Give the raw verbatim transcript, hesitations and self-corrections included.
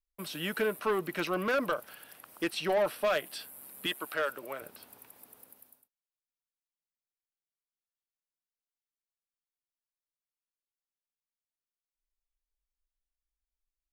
so you can improve, because remember, it's your fight. Be prepared to win it.